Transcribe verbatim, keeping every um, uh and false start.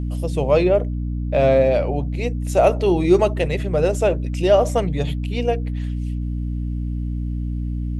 اخ صغير. آه وجيت سالته يومك كان ايه في المدرسه، تلاقيه اصلا بيحكي لك